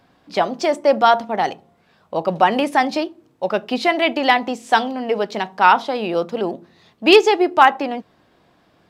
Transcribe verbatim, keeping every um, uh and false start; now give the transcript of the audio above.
Jump చేస్తే బాధపడాలి. ఒక బండి సంజయ్, ఒక కిషన్ రెడ్డి లాంటి సంఘ్ నుండి వచ్చిన కాషాయ యోధులు బీజేపీ పార్టీ నుంచి